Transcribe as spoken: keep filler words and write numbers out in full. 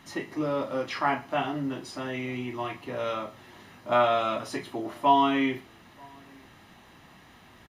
particular uh, trad pattern, let's say like uh, uh, a six four five,